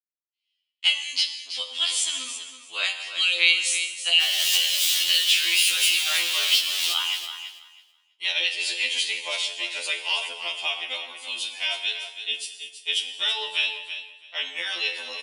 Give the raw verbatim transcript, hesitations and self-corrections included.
And what are some workflows that the true source of your own work can look like? Yeah, it's an interesting question because like often when I'm talking about workflows and habits, it's it's it's relevant primarily at the level